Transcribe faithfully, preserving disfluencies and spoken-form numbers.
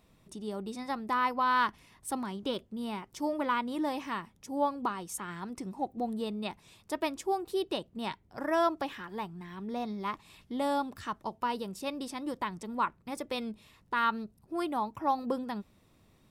ทีเดียวดิฉันจำได้ว่าสมัยเด็กเนี่ยช่วงเวลานี้เลยค่ะช่วงบ่ายสามถึงหกโมงเย็นเนี่ยจะเป็นช่วงที่เด็กเนี่ยเริ่มไปหาแหล่งน้ำเล่นและเริ่มขับออกไปอย่างเช่นดิฉันอยู่ต่างจังหวัดน่าจะเป็นตามห้วยหนองคลองบึงต่าง